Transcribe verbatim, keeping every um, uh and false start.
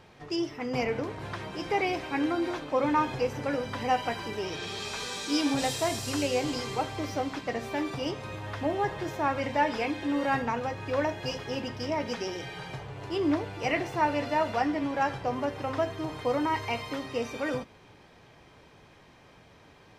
T ಹನ್ನೆರಡು ಇತರೆ ಹನ್ನೊಂದು ಕೊರೋನಾ ಕೇಸುಗಳು ದೃಢಪಟ್ಟಿವೆ. ಈ ಮೂಲಕ ಜಿಲ್ಲೆಯಲ್ಲಿ ಒಟ್ಟು ಸೋಂಕಿತರ ಸಂಖ್ಯೆ ಮೂವತ್ತು ಸಾವಿರದ ಎಂಟುನೂರ ನಲವತ್ತೇಳಕ್ಕೆ ಏರಿಕೆಯಾಗಿದೆ. ಇನ್ನು ಎರಡು ಸಾವಿರದ ಒಂದು ನೂರ ತೊಂಬತ್ತೊಂಬತ್ತು ಕೊರೋನಾ ಆಕ್ಟಿವ್ ಕೇಸುಗಳು